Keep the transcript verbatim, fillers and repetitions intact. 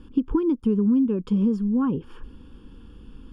He pointed through the window to his wife.